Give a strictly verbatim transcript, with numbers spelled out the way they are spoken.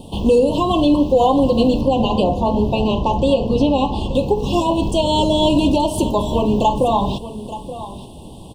หรือถ้าวันนี้มึงกลัวมึงจะไม่มีเพื่อนนะเดี๋ยวพอมึงไปงานปาร์ตี้กับกูใช่ไหมเดี๋ยวกูพาไปเจอเลยเยอะๆสิบกว่าคนรับรอง